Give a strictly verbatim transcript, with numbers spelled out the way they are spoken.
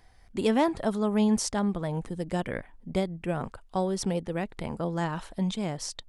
The event of Lorraine stumbling through the gutter, dead drunk, always made the rectangle laugh and jest.